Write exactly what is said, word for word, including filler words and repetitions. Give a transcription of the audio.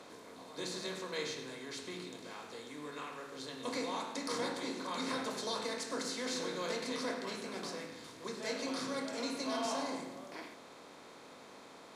This is information that you're speaking about, that you were not representing okay, the flock. Okay, correct me. We have the flock experts here, so they can correct anything I'm saying. They can correct anything I'm saying.